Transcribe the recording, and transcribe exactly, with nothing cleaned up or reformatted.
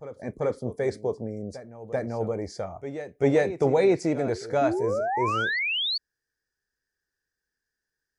put up and put up some Facebook memes that nobody, that nobody saw. saw. But yet, but yet the way it's even discussed is is.